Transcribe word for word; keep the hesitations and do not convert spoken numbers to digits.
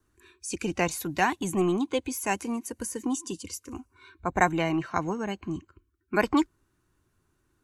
Секретарь суда и знаменитая писательница по совместительству, поправляя меховой воротник. Воротник